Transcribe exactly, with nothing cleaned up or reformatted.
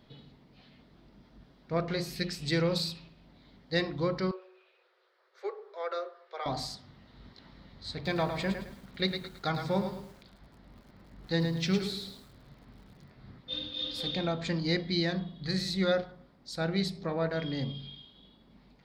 totally six zeros. Then go to food order paras. Second option, click confirm, then choose second option A P N. This is your service provider name.